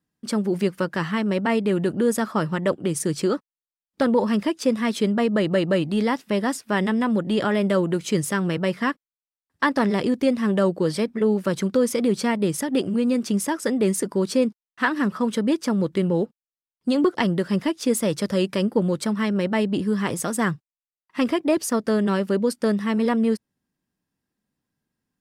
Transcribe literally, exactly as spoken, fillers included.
trong vụ việc và cả hai máy bay đều được đưa ra khỏi hoạt động để sửa chữa. Toàn bộ hành khách trên hai chuyến bay bảy bảy bảy đi Las Vegas và năm năm một đi Orlando được chuyển sang máy bay khác. An toàn là ưu tiên hàng đầu của JetBlue và chúng tôi sẽ điều tra để xác định nguyên nhân chính xác dẫn đến sự cố trên, hãng hàng không cho biết trong một tuyên bố. Những bức ảnh được hành khách chia sẻ cho thấy cánh của một trong hai máy bay bị hư hại rõ ràng. Hành khách Dave Sauter nói với Boston hai mươi lăm News.